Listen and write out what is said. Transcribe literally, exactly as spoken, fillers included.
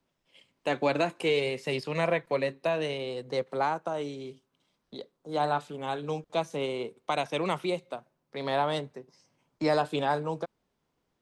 ¿Te acuerdas que se hizo una recolecta de, de plata y, y, y a la final nunca se, para hacer una fiesta, primeramente, y a la final nunca